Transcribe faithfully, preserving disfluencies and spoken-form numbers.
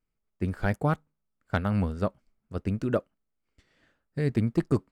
tính khái quát, khả năng mở rộng và tính tự động. Thế thì tính tích cực